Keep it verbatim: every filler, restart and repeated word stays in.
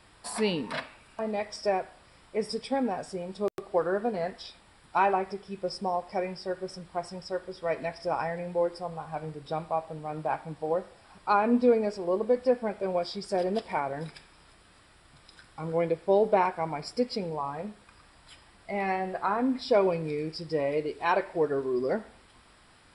seam. My next step is to trim that seam to a quarter of an inch. I like to keep a small cutting surface and pressing surface right next to the ironing board so I'm not having to jump up and run back and forth. I'm doing this a little bit different than what she said in the pattern. I'm going to fold back on my stitching line, and I'm showing you today the add a quarter ruler.